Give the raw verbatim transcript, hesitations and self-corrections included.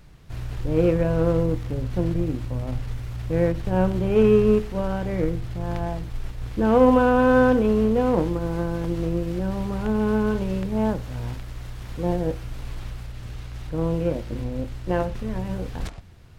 They rode to some deep water, there's some deep water side. No money, no money, no money have I. Let's go and get me. Now, sure, I